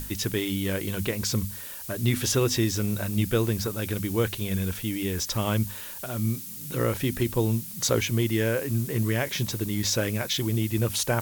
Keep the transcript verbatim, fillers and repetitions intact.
to be, uh, you know, getting some uh, new facilities and, and new buildings that they're going to be working in in a few years' time. Um, there are a few people on social media in, in reaction to the news saying, actually, we need enough staff